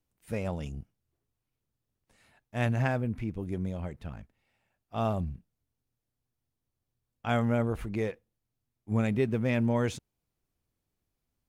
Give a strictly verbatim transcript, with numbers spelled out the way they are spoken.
failing and having people give me a hard time. Um, I remember forget when I did the Van Morrison